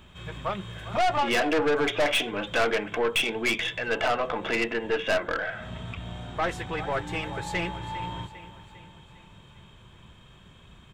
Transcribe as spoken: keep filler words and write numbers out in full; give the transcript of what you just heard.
The under-river section was dug in fourteen weeks and the tunnel completed in December. Basically by ten percent.